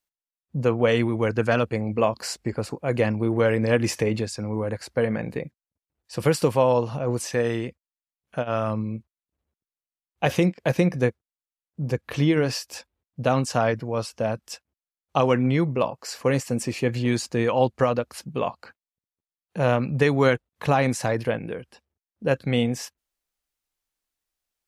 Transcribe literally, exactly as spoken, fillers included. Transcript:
the way we were developing blocks, because again, we were in the early stages and we were experimenting. So first of all, I would say, um, I think I think the the clearest downside was that our new blocks, for instance, if you have used the all products block, um, they were client-side rendered. That means